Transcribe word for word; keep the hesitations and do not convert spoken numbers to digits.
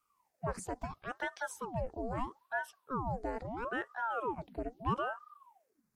Максаты ата-энесинин улай өз уулдарына өнөр өткөрүп берүү.